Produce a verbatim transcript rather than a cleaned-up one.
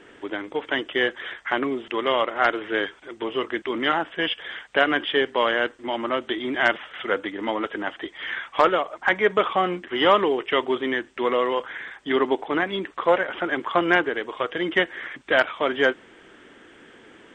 بودن. گفتن که هنوز دلار ارز بزرگ دنیا هستش، در نتیجه باید معاملات به این ارز صورت بگیره، معاملات نفتی. حالا اگه بخوان ریال رو جاگزین دلار و یورو بکنن این کار اصلا امکان نداره، به خاطر اینکه در خارج از